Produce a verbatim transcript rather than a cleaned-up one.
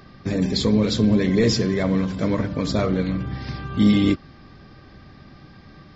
Gente, somos, somos la iglesia, digamos, los que estamos responsables, ¿no? Y